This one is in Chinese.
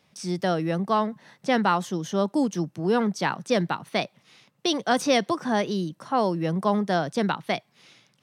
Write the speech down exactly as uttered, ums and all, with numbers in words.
职的员工，健保署说雇主不用缴健保费，并而且不可以扣员工的健保费。